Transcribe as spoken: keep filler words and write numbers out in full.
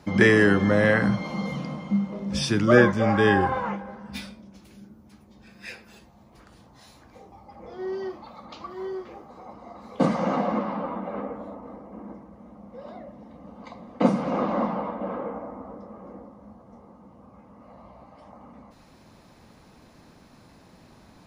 There, man. Shit legendary.